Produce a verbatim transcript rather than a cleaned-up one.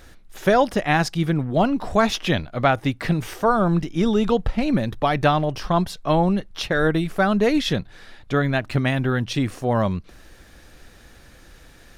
failed to ask even one question about the confirmed illegal payment by Donald Trump's own charity foundation during that commander-in-chief forum.